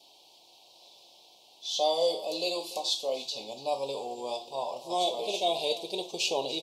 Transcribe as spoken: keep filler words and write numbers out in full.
So, a little frustrating, another little uh, part of frustration. Right, we're going to go ahead, we're going to push on.